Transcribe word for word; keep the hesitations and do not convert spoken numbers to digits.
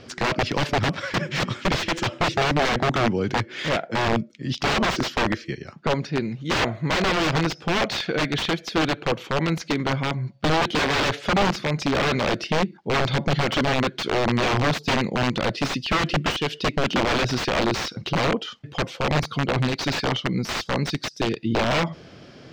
jetzt gerade nicht offen habe und ich jetzt auch nicht nebenher googeln wollte. Ja. Ähm, ich glaube, es ist Folge vier, ja. Kommt hin. Ja, mein Name ist Johannes Port, äh, Geschäftsführer der Portformance GmbH. Bin mittlerweile fünfundzwanzig Jahre in der I T und habe mich halt schon mal mit ähm, Hosting und I T-Security beschäftigt. Mittlerweile ist es ja alles Cloud. Portformance kommt auch nächstes Jahr schon ins zwanzigste Jahr.